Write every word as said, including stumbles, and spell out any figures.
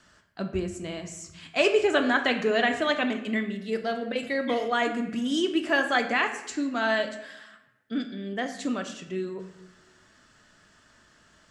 a business. A, because I'm not that good. I feel like I'm an intermediate level baker, but like B, because like that's too much. Mm-mm, that's too much to do.